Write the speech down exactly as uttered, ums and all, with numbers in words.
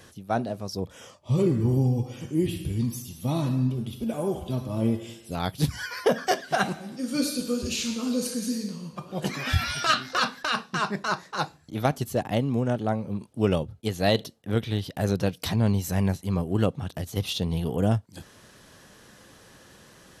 Die Wand einfach so, hallo, ich bin's, die Wand, und ich bin auch dabei, sagt. Ihr wüsstet, was ich schon alles gesehen habe. Ihr wart jetzt ja einen Monat lang im Urlaub. Ihr seid wirklich, also das kann doch nicht sein, dass ihr mal Urlaub macht als Selbstständige, oder? Ja.